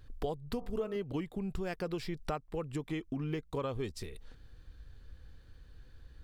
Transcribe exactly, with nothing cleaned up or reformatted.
পদ্ম পুরাণে বৈকুণ্ঠ একাদশীর তাৎপর্যকে উল্লেখ করা হয়েছে।